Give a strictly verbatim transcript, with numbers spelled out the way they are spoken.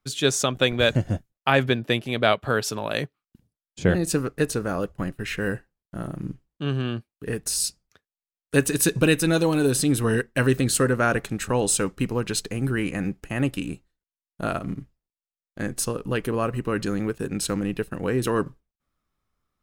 It's just something that I've been thinking about personally. Sure. It's a it's a valid point for sure. Um, mm-hmm. It's it's it's but it's another one of those things where everything's sort of out of control, so people are just angry and panicky. Um, and it's like a lot of people are dealing with it in so many different ways, or